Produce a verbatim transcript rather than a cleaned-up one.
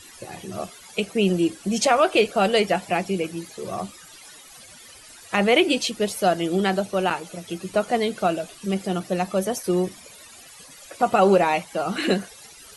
esterno. E quindi diciamo che il collo è già fragile di suo. Avere dieci persone, una dopo l'altra, che ti toccano il collo, che ti mettono quella cosa su, fa paura, ecco.